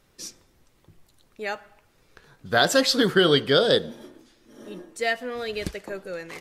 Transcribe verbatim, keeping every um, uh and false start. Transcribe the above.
Yep. That's actually really good. You definitely get the cocoa in there.